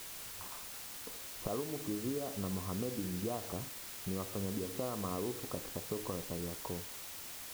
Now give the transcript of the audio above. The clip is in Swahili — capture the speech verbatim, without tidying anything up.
Salumu Kivia na Mohamed Mjaka ni wafanyabiashara maarufu katika soko la Kariakoo.